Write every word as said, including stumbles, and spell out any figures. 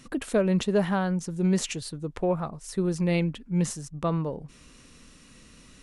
It fell into the hands of the mistress of the poorhouse, who was named Missus Bumble.